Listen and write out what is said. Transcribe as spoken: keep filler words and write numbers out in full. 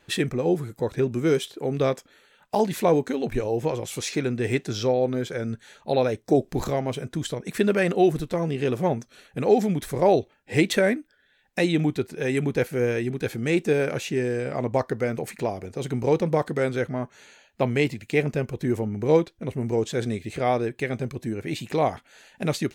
simpele oven gekocht, heel bewust. Omdat al die flauwekul op je oven, als, als verschillende hittezones en allerlei kookprogramma's en toestand. Ik vind dat bij een oven totaal niet relevant. Een oven moet vooral heet zijn. En je moet, het, je, moet even, je moet even meten als je aan het bakken bent of je klaar bent. Als ik een brood aan het bakken ben, zeg maar, dan meet ik de kerntemperatuur van mijn brood. En als mijn brood zesennegentig graden kerntemperatuur heeft, is hij klaar. En als die op